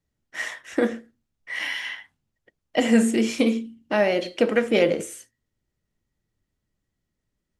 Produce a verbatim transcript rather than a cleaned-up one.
Sí. A ver, ¿qué prefieres?